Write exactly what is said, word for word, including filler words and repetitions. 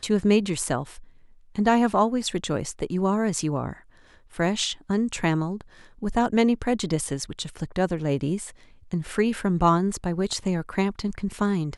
to have made yourself, and I have always rejoiced that you are as you are, fresh, untrammeled, without many prejudices which afflict other ladies, and free from bonds by which they are cramped and confined.